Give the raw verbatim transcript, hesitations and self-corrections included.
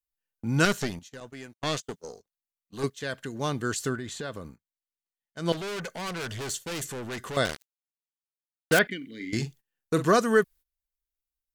Nothing shall be impossible. Luke chapter one, verse thirty-seven. And the Lord honored his faithful request. Secondly, the brother